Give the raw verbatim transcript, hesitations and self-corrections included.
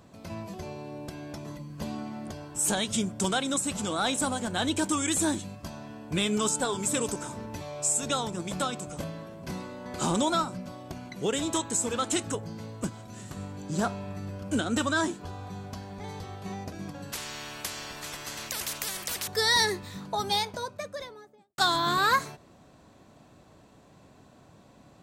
最近隣の席の相沢が何かとうるさい。面の下を見せろとか、素顔が見たいとか。あのな、俺にとってそれは結構、いや、なんでもない。くん、お面取ってくれませんか？